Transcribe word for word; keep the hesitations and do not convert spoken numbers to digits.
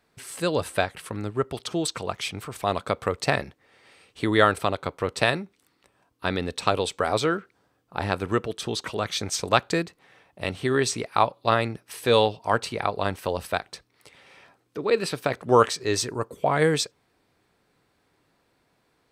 fill effect from the Ripple Tools collection for Final Cut Pro ten. Here we are in Final Cut Pro ten. I'm in the Titles browser. I have the Ripple Tools collection selected, and here is the outline fill, R T outline fill effect. The way this effect works is it requires